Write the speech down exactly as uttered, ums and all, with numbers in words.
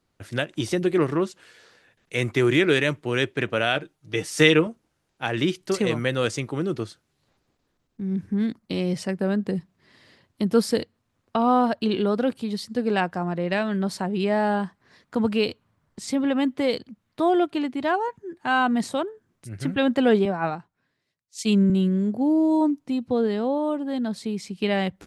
al final. Y siento que los rusos, en teoría, lo deberían poder preparar de cero a listo Sí, en po. menos de cinco minutos. Ujú, exactamente. Entonces, ah, y lo otro es que yo siento que la camarera no sabía, como que simplemente todo lo que le tiraban a Mesón, Ujú. simplemente lo llevaba, sin ningún tipo de orden o si siquiera